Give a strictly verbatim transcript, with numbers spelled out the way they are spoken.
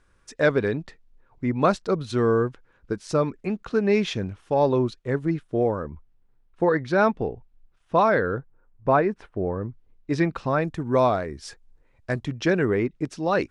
It's evident we must observe that some inclination follows every form. For example, fire, by its form, is inclined to rise and to generate its life.